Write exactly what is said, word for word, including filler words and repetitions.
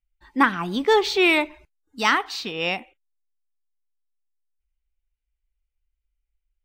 哪一个是牙齿？